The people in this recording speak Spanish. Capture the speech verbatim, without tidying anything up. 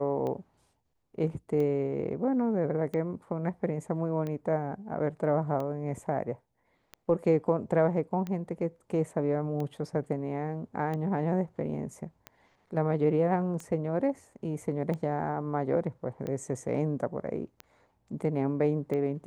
este, bueno, de verdad que fue una experiencia muy bonita haber trabajado en esa área, porque con- trabajé con gente que, que sabía mucho, o sea, tenían años, años de experiencia. La mayoría eran señores y señores ya mayores, pues de sesenta por ahí. Tenían veinte